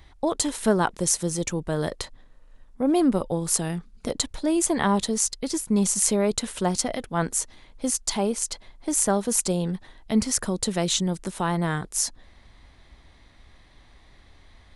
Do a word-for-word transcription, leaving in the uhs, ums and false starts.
ought to fill up this visual billet. Remember also that to please an artist it is necessary to flatter at once his taste, his self-esteem, and his cultivation of the fine arts.